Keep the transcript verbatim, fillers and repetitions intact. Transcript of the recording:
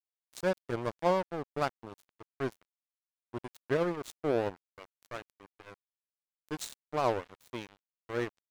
set in the horrible blackness of the prison, with its various forms of frightening death, this flower seemed bravely